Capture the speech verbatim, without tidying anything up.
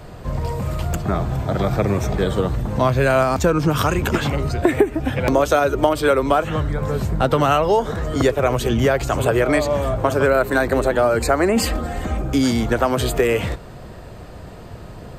No, a relajarnos, que es hora. Vamos a ir a echarnos unas jarricas. vamos, a, vamos a ir a un bar a tomar algo y ya cerramos el día, que estamos a viernes. Vamos a celebrar al final que hemos acabado de exámenes y notamos este...